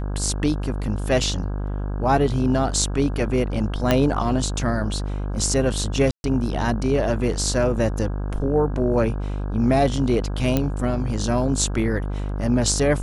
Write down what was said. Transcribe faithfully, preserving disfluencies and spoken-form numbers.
speak of confession? Why did he not speak of it in plain, honest terms, instead of suggesting the idea of it so that the poor boy imagined it came from his own spirit, and must therefore